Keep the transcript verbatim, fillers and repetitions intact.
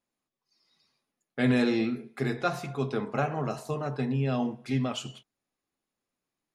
En el Cretácico temprano la zona tenía un clima subtropical.